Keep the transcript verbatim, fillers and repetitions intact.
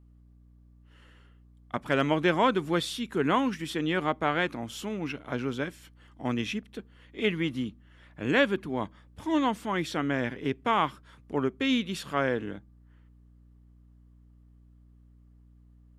Après la mort d'Hérode, voici que l'ange du Seigneur apparaît en songe à Joseph en Égypte et lui dit « Lève-toi, prends l'enfant et sa mère et pars pour le pays d'Israël.